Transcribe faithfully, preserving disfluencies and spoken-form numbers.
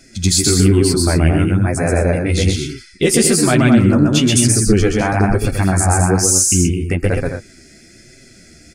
destruiu o submarino, mas era emergente. Esse submarino não tinha sido projetado para ficar nas águas e temperatura